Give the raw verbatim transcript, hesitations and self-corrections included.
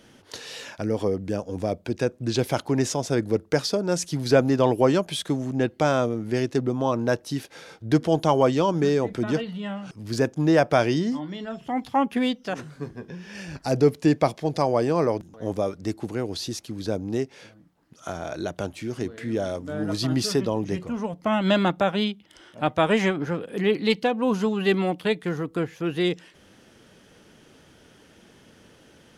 Alors, euh, bien, on va peut-être déjà faire connaissance avec votre personne, hein, ce qui vous a amené dans le Royan, puisque vous n'êtes pas un- véritablement un natif de Pontin-Royan, Je mais on suis peut dire parisien. vous êtes né à Paris, En mille neuf cent trente-huit. adopté par Pontin-Royan. Alors, on va découvrir aussi ce qui vous a amené à la peinture et puis à Ben, la vous peinture, immiscer j'ai dans le j'ai décor. toujours peint, même à Paris. À Paris, je- je- les, les tableaux que je vous ai montrés que je, que je faisais